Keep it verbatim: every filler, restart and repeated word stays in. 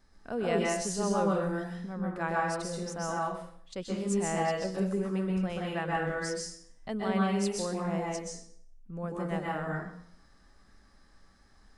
Oh yes, 'tis all over, murmured Giles to himself, shaking his head over the gleaming plain of embers, and lining his forehead more than ever.